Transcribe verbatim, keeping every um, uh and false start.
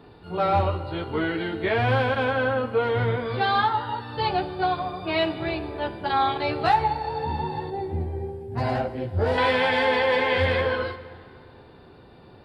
Clouds, if we're together, just sing a song and bring the sunny weather. Happy friends.